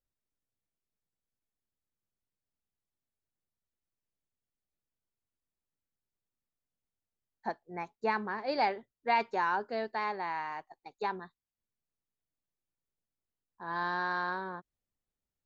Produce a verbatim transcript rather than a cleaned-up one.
Thịt nạc dăm hả? Ý là ra chợ kêu ta là thịt nạc dăm hả? À,